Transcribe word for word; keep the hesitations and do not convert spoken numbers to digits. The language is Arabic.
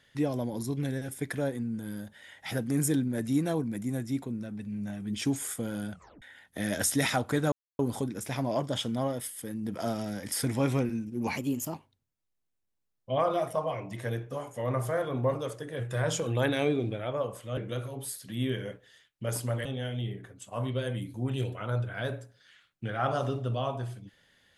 دي على ما اظن اللي هي الفكره ان احنا بننزل المدينه، والمدينه دي كنا بن بنشوف آه، آه، اسلحه وكده، وناخد الاسلحه من الارض عشان نعرف نبقى السرفايفل الوحيدين، صح؟ اه لا طبعا دي كانت تحفه، وانا فعلا برضه افتكر لعبتهاش اونلاين قوي، كنت بلعبها اوف لاين بلاك اوبس ثلاثة. بس مليان يعني، كان صحابي بقى بيجوا لي ومعانا دراعات نلعبها ضد بعض في